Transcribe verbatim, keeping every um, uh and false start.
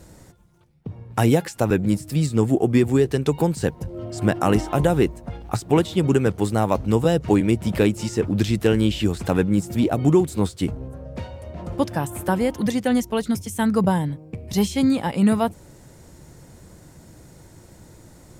A jak stavebnictví znovu objevuje tento koncept? Jsme Alice a David a společně budeme poznávat nové pojmy týkající se udržitelnějšího stavebnictví a budoucnosti. Podcast Stavět udržitelně společnosti Saint-Gobain. Řešení a inovace